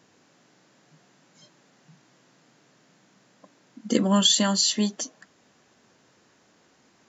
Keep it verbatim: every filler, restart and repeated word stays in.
Débranchez ensuite